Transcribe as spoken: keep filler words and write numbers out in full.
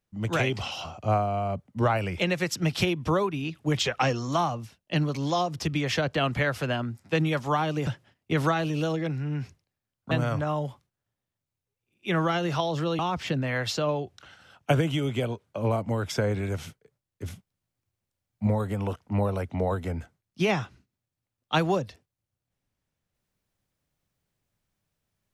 McCabe right. uh, Riley. And if it's McCabe Brody, which I love and would love to be a shutdown pair for them, then you have Riley. You have Riley Lilligren. Hmm. And well, no. You know, Riley Hall's really an option there. So I think you would get a lot more excited if if Morgan looked more like Morgan. Yeah, I would.